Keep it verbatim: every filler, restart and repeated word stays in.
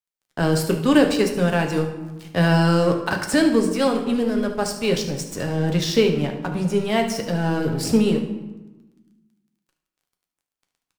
структуры общественного радио, акцент был сделан именно на поспешность решения объединять СМИ